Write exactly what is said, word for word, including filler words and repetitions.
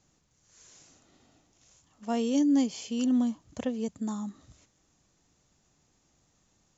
военные фильмы про вьетнам